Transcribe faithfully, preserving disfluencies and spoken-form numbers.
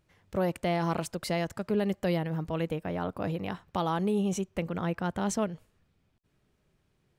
projekteja ja harrastuksia, jotka kyllä nyt on jäänyt ihan politiikan jalkoihin ja palaan niihin sitten, kun aikaa taas on.